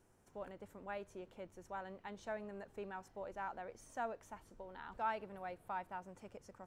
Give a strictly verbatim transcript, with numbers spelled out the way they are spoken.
sport in a different way to your kids as well, and, and showing them that female sport is out there. It's so accessible now. Sky are giving away five thousand tickets across